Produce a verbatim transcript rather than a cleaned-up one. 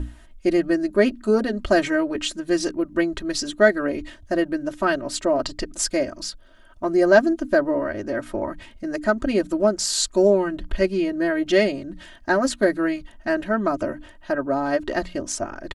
It had been the great good and pleasure which the visit would bring to Missus Greggory that had been the final straw to tip the scales. On the eleventh of February, therefore, in the company of the once scorned Peggy and Mary Jane, Alice Greggory and her mother had arrived at Hillside.